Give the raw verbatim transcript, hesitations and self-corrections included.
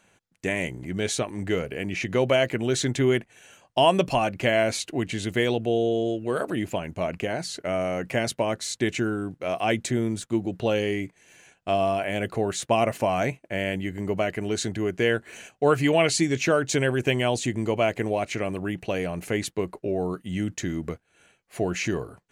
dang, you missed something good. And you should go back and listen to it on the podcast, which is available wherever you find podcasts, uh, CastBox, Stitcher, uh, iTunes, Google Play, uh, and, of course, Spotify. And you can go back and listen to it there. Or if you want to see the charts and everything else, you can go back and watch it on the replay on Facebook or YouTube for sure.